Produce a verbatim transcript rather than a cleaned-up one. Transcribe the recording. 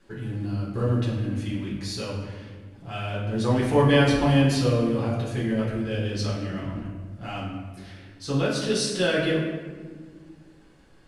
in uh, Bremerton in a few weeks. So uh, there's only four bands playing, so you'll have to figure out who that is on your own. Um, so let's just uh, get